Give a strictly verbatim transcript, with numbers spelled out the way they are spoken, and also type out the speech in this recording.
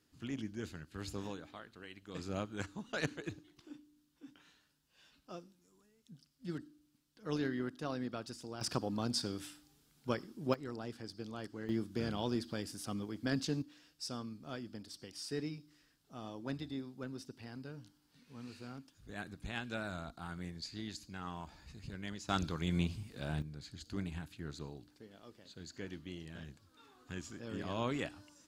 completely different. First of all, your heart rate goes up. um, you were earlier. You were telling me about just the last couple months of what what your life has been like, where you've been, all these places. Some that we've mentioned. Some uh, you've been to Space City. Uh, when did you? When was the Panda? When was that? Yeah, the Panda. I mean, she's now. Her name is Santorini, and she's two and a half years old. Yeah, okay. So it's going to be. Uh, it's, yeah, oh yeah.